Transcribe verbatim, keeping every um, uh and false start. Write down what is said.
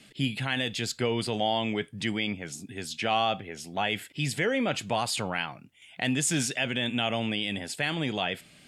He kind of just goes along with doing his, his job, his life. He's very much bossed around. And this is evident not only in his family life,